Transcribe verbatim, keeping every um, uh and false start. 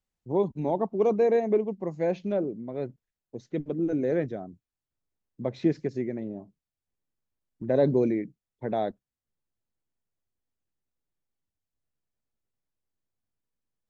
वो मौका पूरा दे रहे हैं, बिल्कुल प्रोफेशनल, मगर उसके बदले ले रहे हैं जान। बख्शीश किसी की नहीं है। डायरेक्ट गोली, फटाक।